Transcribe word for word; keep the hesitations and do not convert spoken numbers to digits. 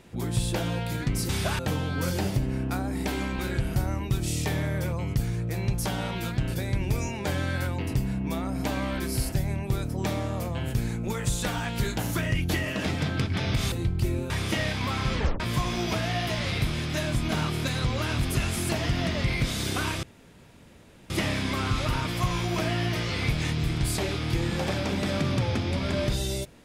Wish I could tell away. I hid behind the shell. In time the pain will melt. My heart is stained with love. Wish I could fake it. Fake it. Get my life away. There's nothing left to say. I get my life away. You take it.